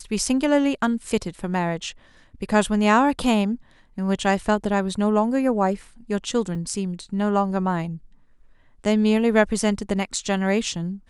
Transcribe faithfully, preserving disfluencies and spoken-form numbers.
to be singularly unfitted for marriage, because when the hour came in which I felt that I was no longer your wife, your children seemed no longer mine. They merely represented the next generation,